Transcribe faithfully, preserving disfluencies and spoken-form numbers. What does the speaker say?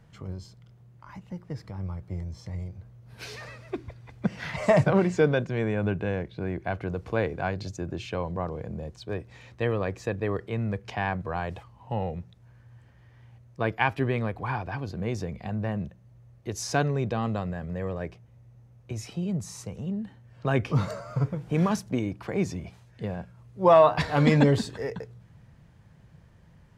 which was, I think this guy might be insane. Somebody said that to me the other day, actually, after the play. I just did this show on Broadway, and that's, they, they were like, said they were in the cab ride home. Like, after being like, wow, that was amazing. And then it suddenly dawned on them, and they were like, is he insane? Like, he must be crazy. Yeah. Well, I mean, there's... It,